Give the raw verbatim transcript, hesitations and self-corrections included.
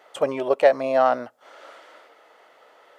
When you look at me on